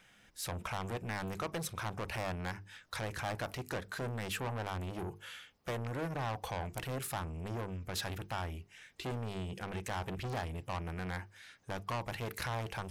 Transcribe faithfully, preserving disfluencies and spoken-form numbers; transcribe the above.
สงครามเวียดนามนี่ก็เป็นสงครามตัวแทนนะคล้ายๆกับที่เกิดขึ้นในช่วงเวลานี้อยู่เป็นเรื่องราวของประเทศฝั่งนิยมประชาธิปไตยที่มีอเมริกาเป็นพี่ใหญ่ในตอนนั้นนะนะแล้วก็ประเทศค่ายทาง